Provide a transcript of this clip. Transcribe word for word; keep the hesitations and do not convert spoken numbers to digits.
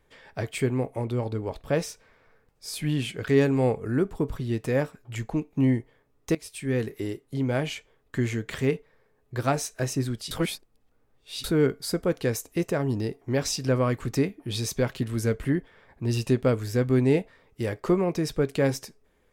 actuellement en dehors de WordPress? Suis-je réellement le propriétaire du contenu textuel et images que je crée grâce à ces outils? Ce, ce podcast est terminé. Merci de l'avoir écouté. J'espère qu'il vous a plu. N'hésitez pas à vous abonner et à commenter ce podcast